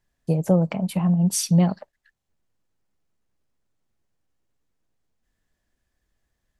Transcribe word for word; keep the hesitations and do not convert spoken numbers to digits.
节奏的感觉，还蛮奇妙的。